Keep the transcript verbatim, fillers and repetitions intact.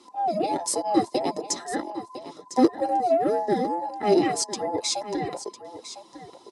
You answered nothing at the time, but when you were alone, I asked you what she thought.